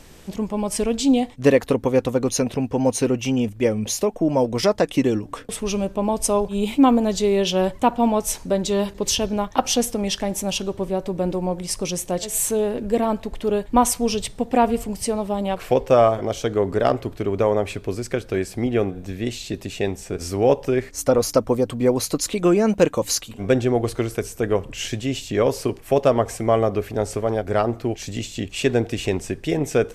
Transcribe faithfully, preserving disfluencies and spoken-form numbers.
Centrum Pomocy Rodzinie. Dyrektor Powiatowego Centrum Pomocy Rodzinie w Białymstoku Małgorzata Kiryluk. Służymy pomocą i mamy nadzieję, że ta pomoc będzie potrzebna, a przez to mieszkańcy naszego powiatu będą mogli skorzystać z grantu, który ma służyć poprawie funkcjonowania. Kwota naszego grantu, który udało nam się pozyskać, to jest milion dwieście tysięcy złotych. Starosta powiatu białostockiego Jan Perkowski. Będzie mogło skorzystać z tego trzydzieści osób. Kwota maksymalna dofinansowania grantu trzydzieści siedem tysięcy pięćset.